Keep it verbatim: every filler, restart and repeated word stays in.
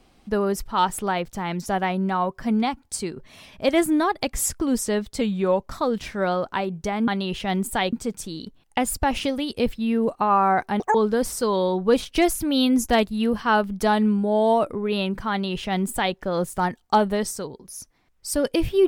those past lifetimes that I now connect to. It is not exclusive to your cultural identity, especially if you are an older soul, which just means that you have done more reincarnation cycles than other souls. So if you